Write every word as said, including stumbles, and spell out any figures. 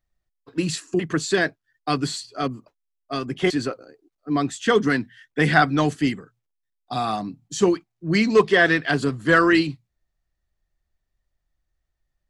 at least forty percent of the, of, of the cases amongst children, they have no fever. Um, so we look at it as a very